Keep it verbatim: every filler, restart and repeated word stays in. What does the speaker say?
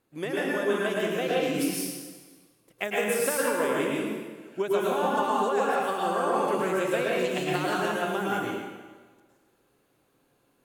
men and women making babies and then separating with a mom left on their own to raise a baby and not enough money.